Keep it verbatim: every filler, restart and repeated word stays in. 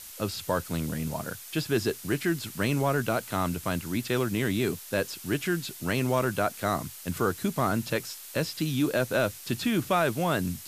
of sparkling rainwater. Just visit richards rainwater dot com to find a retailer near you. That's richards rainwater dot com. And for a coupon, text S T U F F to two five one